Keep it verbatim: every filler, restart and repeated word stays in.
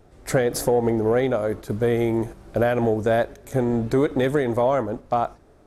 transforming the merino to being an animal that can do it in every environment, but